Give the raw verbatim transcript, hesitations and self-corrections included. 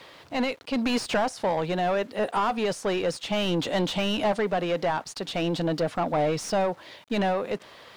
And it can be stressful, you know, it, it obviously is change, and change, everybody adapts to change in a different way. So, you know, it,